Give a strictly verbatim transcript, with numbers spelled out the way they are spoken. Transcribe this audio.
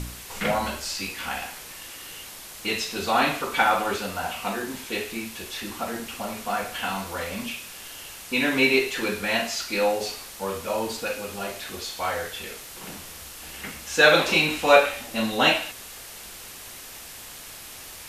Performance Sea Kayak. It's designed for paddlers in that one hundred fifty to two hundred twenty-five pound range, intermediate to advanced skills, or those that would like to aspire to. seventeen foot in length,